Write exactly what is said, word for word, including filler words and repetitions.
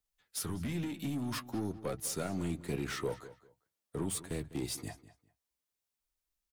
Срубили ивушку под самый корешок. Русская песня.